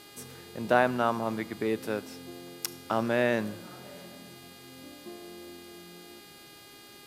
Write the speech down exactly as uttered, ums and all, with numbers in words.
In deinem Namen haben wir gebetet. Amen.